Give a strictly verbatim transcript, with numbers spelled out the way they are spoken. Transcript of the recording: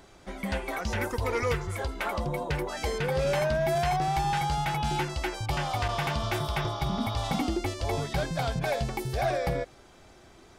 Ah, c'est le copain de l'autre. Oh,